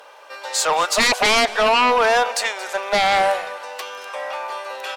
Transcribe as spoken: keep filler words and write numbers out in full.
So it's a far going to the night.